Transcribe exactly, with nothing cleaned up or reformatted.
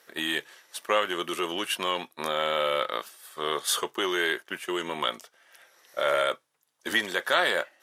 І справді ви дуже влучно схопили ключовий момент. Він лякає,